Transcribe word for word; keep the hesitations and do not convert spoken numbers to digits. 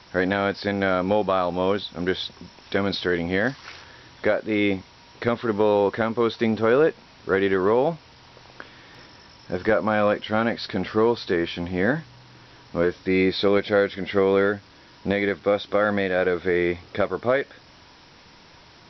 Right now it's in uh, mobile mode. I'm just demonstrating here. Got the comfortable composting toilet ready to roll. I've got my electronics control station here with the solar charge controller, negative bus bar made out of a copper pipe.